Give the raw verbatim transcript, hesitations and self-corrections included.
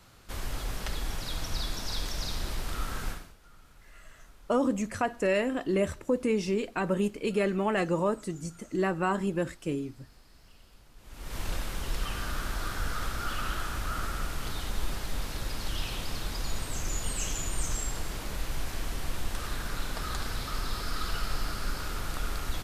Hors du cratère, l'aire protégée abrite également la grotte dite Lava River Cave.